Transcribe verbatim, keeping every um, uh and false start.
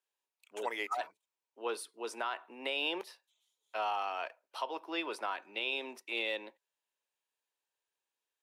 twenty eighteen. Was was not named uh, publicly, was not named in